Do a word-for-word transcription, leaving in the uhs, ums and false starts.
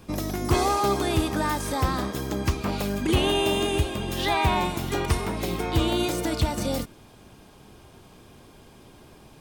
Губы, глаза ближе и стучат сердца.